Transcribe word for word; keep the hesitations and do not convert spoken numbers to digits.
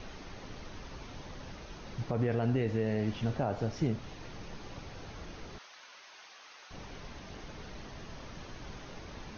Un pub irlandese vicino a casa, sì.